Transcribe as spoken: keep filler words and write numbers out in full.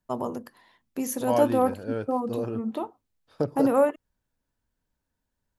kalabalık. Bir sırada Haliyle dört kişi evet doğru. otururdu. Hani öyle